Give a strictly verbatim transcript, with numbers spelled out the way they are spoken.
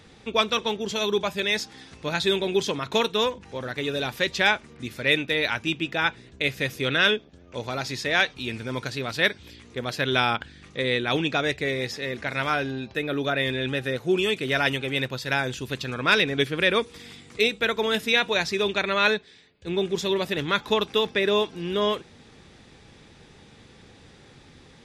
En cuanto al concurso de agrupaciones, pues ha sido un concurso más corto, por aquello de la fecha, diferente, atípica, excepcional, ojalá así sea, y entendemos que así va a ser, que va a ser la, eh, la única vez que es el carnaval tenga lugar en el mes de junio, y que ya el año que viene pues será en su fecha normal, enero y febrero, y, pero como decía, pues ha sido un carnaval, un concurso de agrupaciones más corto, pero no...